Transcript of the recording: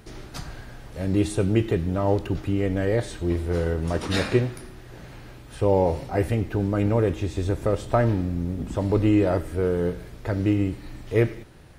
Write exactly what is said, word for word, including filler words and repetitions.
and is submitted now to P N I S with uh, Mike Mirkin. So I think, to my knowledge, this is the first time somebody have, uh, can be able